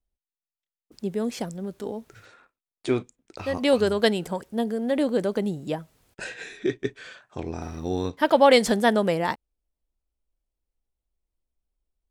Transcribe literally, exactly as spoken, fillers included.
你不用想那么多，就那六个都跟你同那个那六个都跟你一样。好啦，我他搞不好连称赞都没来。